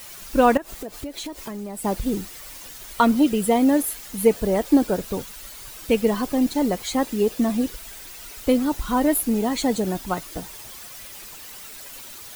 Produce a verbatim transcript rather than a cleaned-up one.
Product प्रत्यक्षात आणण्यासाठी आम्ही डिझायनर्स जे प्रयत्न करतो ते ग्राहकांच्या लक्षात येत नाहीत तेव्हा फारच निराशाजनक वाटतं.